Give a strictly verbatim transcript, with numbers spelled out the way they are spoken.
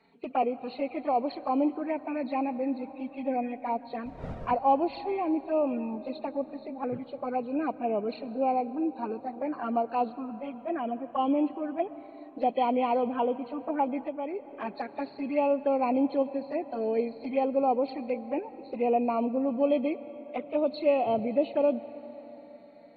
দিতে পারি। তো সেক্ষেত্রে অবশ্যই কমেন্ট করে আপনারা জানাবেন যে কী কী ধরনের কাজ চান। আর অবশ্যই আমি তো চেষ্টা করতেছি ভালো কিছু করার জন্য। আপনারা অবশ্যই দোয়া রাখবেন, ভালো থাকবেন, আমার কাজগুলো দেখবেন, আমাকে কমেন্ট করবেন যাতে আমি আরও ভালো কিছু উপহার দিতে পারি। আর চারটা সিরিয়াল তো রানিং চলতেছে, তো ওই সিরিয়ালগুলো অবশ্যই দেখবেন। সিরিয়ালের নামগুলো বলে দিই। একটা হচ্ছে বিদেশ ফেরত